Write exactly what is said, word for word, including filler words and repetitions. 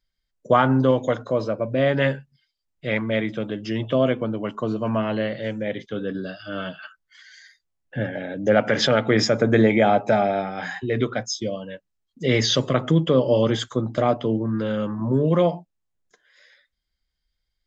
Quando qualcosa va bene è merito del genitore, quando qualcosa va male è merito del, uh, uh, della persona a cui è stata delegata l'educazione. E soprattutto ho riscontrato un uh, muro